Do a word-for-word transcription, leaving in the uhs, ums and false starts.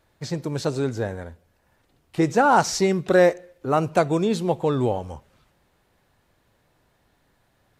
Sento un messaggio del genere, che già ha sempre l'antagonismo con l'uomo.